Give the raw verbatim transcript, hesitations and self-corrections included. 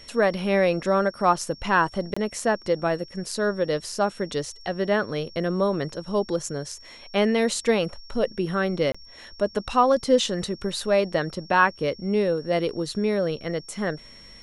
red herring drawn across the path had been accepted by the conservative suffragists evidently in a moment of hopelessness, and their strength put behind it. But the politician to persuade them to back it knew that it was merely an attempt